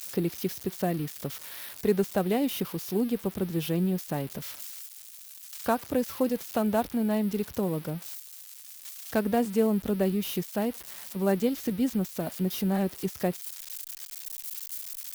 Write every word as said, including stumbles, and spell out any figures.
коллектив специалистов, предоставляющих услуги по продвижению сайтов. Как происходит стандартный найм директолога? Когда сделан продающий сайт, владельцы бизнеса начинают искать